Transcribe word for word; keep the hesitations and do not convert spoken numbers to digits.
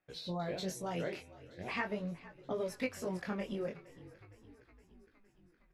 or yeah, just like right. having all those pixels come at you at